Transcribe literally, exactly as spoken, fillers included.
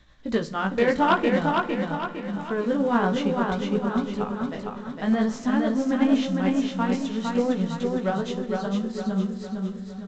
It does not bear talking of. For a little while she hoped she would not talk of it, and that a silent rumination might suffice to restore him to the relish of his own smooth.